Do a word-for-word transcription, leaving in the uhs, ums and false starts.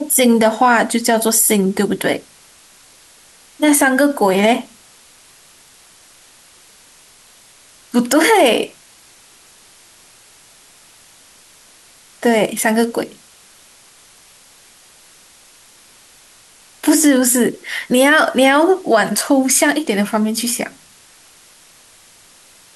金的话就叫做星，对不对？那三个鬼嘞？不对，对，三个鬼，不是不是，你要你要往抽象一点的方面去想。